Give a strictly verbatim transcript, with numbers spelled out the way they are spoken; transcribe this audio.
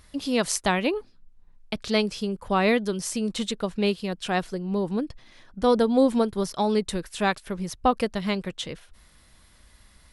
Thinking of starting? At length he inquired, on seeing Chichikov making a trifling movement, though the movement was only to extract from his pocket a handkerchief.